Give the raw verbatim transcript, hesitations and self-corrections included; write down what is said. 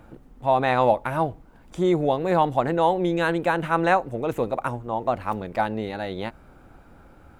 พ่อแม่เขาบอกอ้าวขี้หวงไม่ยอมผ่อนให้น้องมีงานมีการทำแล้วผมก็เลยสวนกับเอ้าน้องก็ทำเหมือนกันนี่อะไรอย่างเงี้ย